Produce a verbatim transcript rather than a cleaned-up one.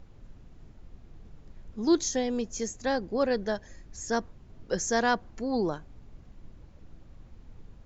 лучшая медсестра города сарапула